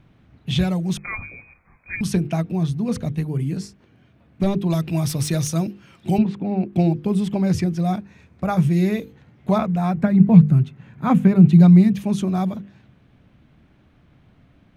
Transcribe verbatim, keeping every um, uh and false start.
gera alguns... Vamos sentar com as duas categorias, tanto lá com a associação, como com, com todos os comerciantes lá, para ver qual a data importante. A feira antigamente funcionava